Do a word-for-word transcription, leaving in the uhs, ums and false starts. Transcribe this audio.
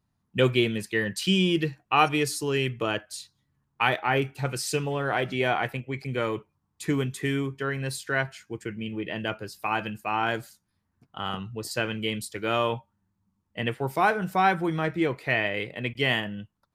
no game is guaranteed, obviously, but I, I have a similar idea. I think we can go two and two during this stretch, which would mean we'd end up as five and five um, with seven games to go. And if we're five and five, we might be okay. And again,